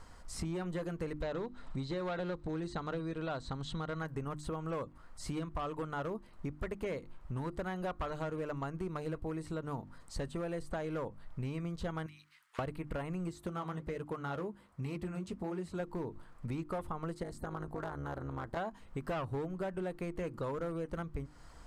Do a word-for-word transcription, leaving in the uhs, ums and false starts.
CM Jagan తెలిపారు. విజయవాడలో police అమరవీరుల సంస్మరణ దినోత్సవంలో సీఎం పాల్గొన్నారు. ఇప్పటికే నూతనంగా పదహారు వేల మంది మహిళా పోలీసులను సచివాలయ స్థాయిలో నియమించామని, వారికి ట్రైనింగ్ ఇస్తున్నామని పేర్కొన్నారు. నేటి నుంచి పోలీసులకు వీక్ ఆఫ్ అమలు చేస్తామని కూడా అన్నారన్నమాట. ఇక హోంగార్డులకైతే గౌరవ వేతనం పెంచి